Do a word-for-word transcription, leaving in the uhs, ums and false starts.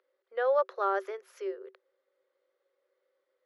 No applause ensued.